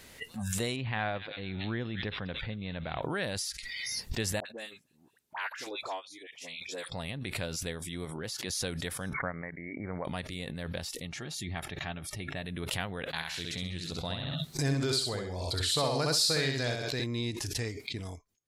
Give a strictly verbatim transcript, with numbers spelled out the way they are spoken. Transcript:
they have a really different opinion about risk, does that then actually cause you to change their plan because their view of risk is so different from maybe even what might be in their best interest? You have to kind of take that into account where it actually changes the plan. In this way, Walter. So let's say that they need to take, you know,